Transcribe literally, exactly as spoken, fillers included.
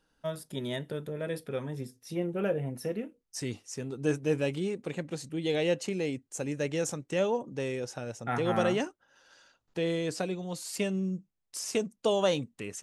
Unos quinientos dólares, pero me decís cien dólares, ¿en serio? Sí, siendo, des- desde aquí, por ejemplo, si tú llegáis a Chile y salís de aquí a Santiago, de, o sea, de Santiago para Ajá. allá, te sale como cien ciento veinte